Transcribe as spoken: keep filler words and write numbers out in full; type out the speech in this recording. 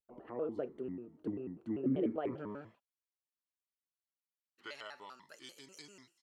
how it's like doom, doom, doom, and it's like. They have um, in, in, in